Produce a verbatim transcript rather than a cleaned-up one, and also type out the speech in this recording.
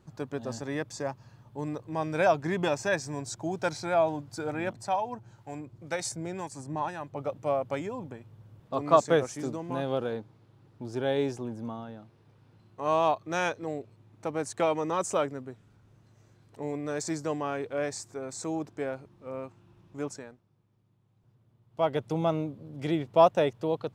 tur pie tās riepas, jā. Un man reāli gribējās ēst, un skūters reāli riep cauri, un desmit minūtes līdz mājām pa, pa, pa ilgi bija. A, kāpēc tu nevarēji uzreiz līdz mājām? À, nē, nu, tāpēc, kā man atslēga nebija. Un es izdomāju ēst sūdu pie uh, vilciena. Pagad, tu man gribi pateikt to, ka